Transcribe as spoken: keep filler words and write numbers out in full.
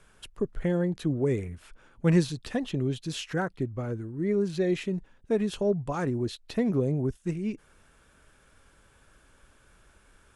was preparing to wave when his attention was distracted by the realization that his whole body was tingling with the heat.